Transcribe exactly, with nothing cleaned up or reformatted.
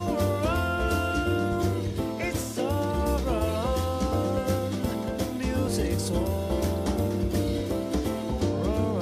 It's all wrong. Music's wrong.